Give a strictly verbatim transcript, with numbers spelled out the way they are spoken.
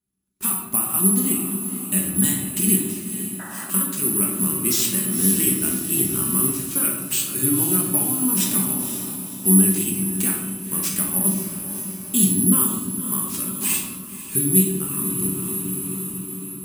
Pappa André är märklig. Han tror att man bestämmer redan innan man föds hur många barn man ska ha och med vilka man ska ha dem. Innan man föds. Hur menar han då?